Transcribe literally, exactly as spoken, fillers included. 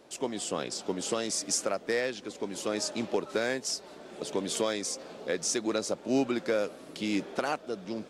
Comissões, comissões estratégicas, comissões importantes, as comissões é, de segurança pública, que trata de um